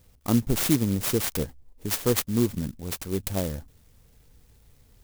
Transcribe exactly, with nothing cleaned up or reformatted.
Unperceiving the sister, his first movement was to retire.